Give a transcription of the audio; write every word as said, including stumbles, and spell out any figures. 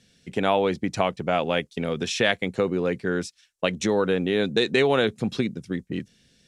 it can always be talked about, like, you know, the Shaq and Kobe Lakers, like Jordan. You know, they, they want to complete the three-peat.